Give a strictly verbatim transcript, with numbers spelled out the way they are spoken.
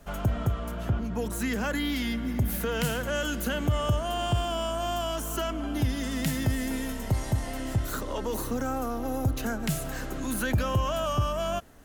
بغضی حریف التماسم نیست، خواب و خوراک از روزگار